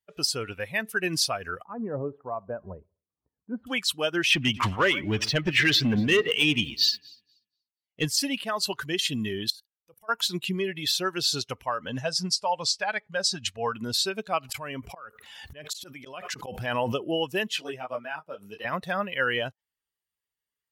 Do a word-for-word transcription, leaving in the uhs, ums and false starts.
Episode of the Hanford Insider. I'm your host, Rob Bentley. This week's weather should be great with temperatures in the mid eighties. In City Council Commission news, the Parks and Community Services Department has installed a static message board in the Civic Auditorium Park next to the electrical panel that will eventually have a map of the downtown area